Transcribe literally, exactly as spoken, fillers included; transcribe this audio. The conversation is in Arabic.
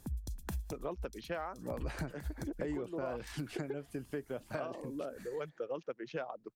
غلطه باشاعه. ايوه فعلا نفس الفكره فعلا. اه والله لو انت غلطه باشاعه